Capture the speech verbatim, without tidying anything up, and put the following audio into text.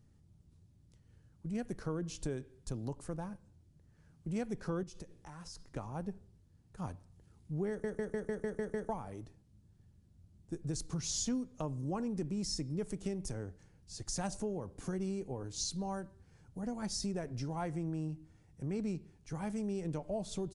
Would you have the courage to, to look for that? Would you have the courage to ask God, God, where, where, where, where, where, where pride, this pursuit of wanting to be significant or successful or pretty or smart, where do I see that driving me, and maybe driving me into all sorts